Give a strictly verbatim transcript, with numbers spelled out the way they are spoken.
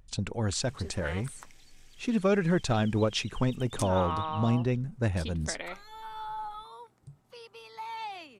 or a secretary, nice. She devoted her time to what she quaintly called Aww. minding the heavens.